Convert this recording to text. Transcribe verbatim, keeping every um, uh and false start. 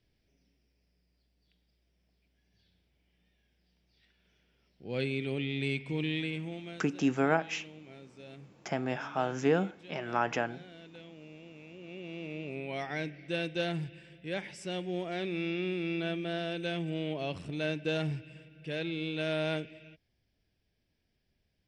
Pritiviraj, Thamizhavir and Rajan. يحسب أن ماله أخلده كلا